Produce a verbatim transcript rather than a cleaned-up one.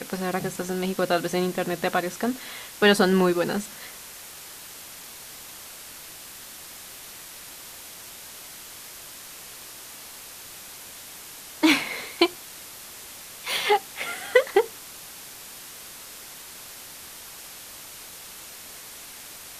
pues ahora que estás en México tal vez en internet te aparezcan, pero son muy buenas.